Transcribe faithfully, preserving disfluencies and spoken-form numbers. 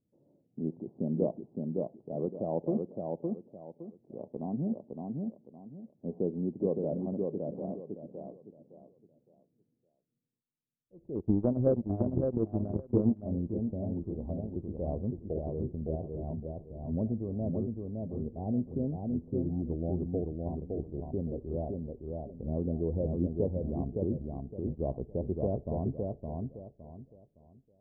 You get stemmed up, get stemmed up. Grab a caliper, a caliper, a caliper, drop it on here, drop it on here, drop it on here. And it says we need to go up to that, we need to go up to that, one fifty thousand. Okay, so we went ahead and we went ahead with the nice spring and spring, which was one hundred fifty thousand, bolt everything back down, back down. And one thing to remember, one thing to remember, when you're adding spring, adding spring, you use a longer bolt, a longer bolt for the stem that you're adding, that you're adding. So now we're going to go ahead and reset the geometry, drop a second shaft on, shaft on, shaft on, shaft on.